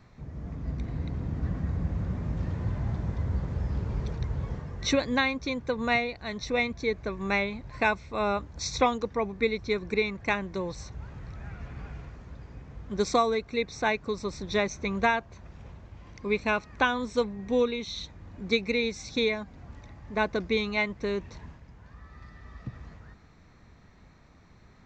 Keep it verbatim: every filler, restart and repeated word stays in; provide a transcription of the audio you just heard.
nineteenth of May and twentieth of May have a stronger probability of green candles. The solar eclipse cycles are suggesting that. We have tons of bullish degrees here that are being entered.